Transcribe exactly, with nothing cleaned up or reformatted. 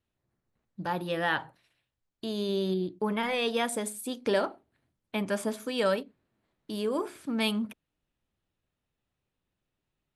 variedad. Y una de ellas es ciclo, entonces fui hoy y uff, me